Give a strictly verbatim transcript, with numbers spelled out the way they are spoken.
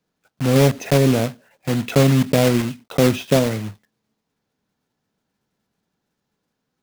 Noah Taylor and Tony Barry co-starring.